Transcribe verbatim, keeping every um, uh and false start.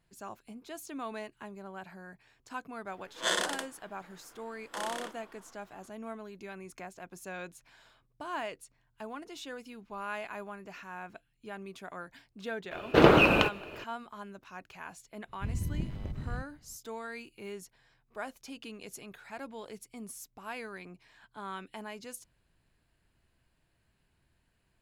herself. In just a moment, I'm going to let her talk more about what she does, about her story, all of that good stuff, as I normally do on these guest episodes. But I wanted to share with you why I wanted to have Jan Mitra, or Jojo, um, come on the podcast. And honestly, her story is breathtaking. It's incredible. It's inspiring. Um, and I just...